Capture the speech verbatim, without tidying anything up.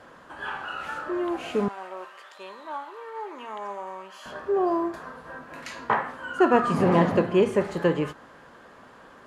Niusiu malutki, no Niuniuś, no. Zobacz, Izuniaś, to piesek czy to dziewczyna?